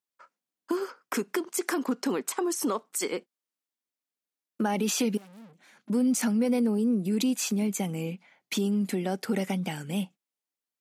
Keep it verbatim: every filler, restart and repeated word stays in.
그 끔찍한 고통을 참을 순 없지. 마리 실비아는 문 정면에 놓인 유리 진열장을 빙 둘러 돌아간 다음에